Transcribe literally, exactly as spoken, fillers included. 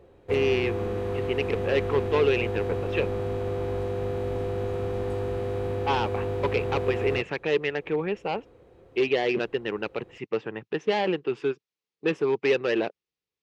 eh, que tiene que ver con todo lo de la interpretación. Ah, va, ok, ah, pues en esa academia en la que vos estás, ella iba a tener una participación especial, entonces le estuvo pidiendo a ella